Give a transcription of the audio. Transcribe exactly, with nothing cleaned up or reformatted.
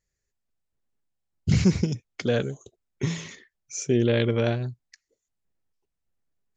Claro. Sí, la verdad.